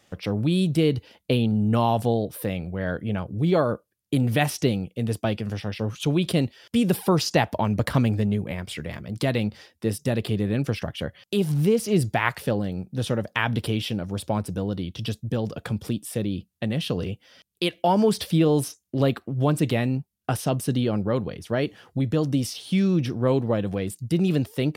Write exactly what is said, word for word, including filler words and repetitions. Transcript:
We did a novel thing where, you know, we are investing in this bike infrastructure so we can be the first step on becoming the new Amsterdam and getting this dedicated infrastructure. If this is backfilling the sort of abdication of responsibility to just build a complete city initially, it almost feels like, once again, a subsidy on roadways, right? We build these huge road right-of-ways, didn't even think